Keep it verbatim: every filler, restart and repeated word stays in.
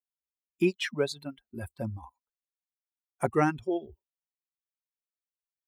Each resident left their mark. A grand hall.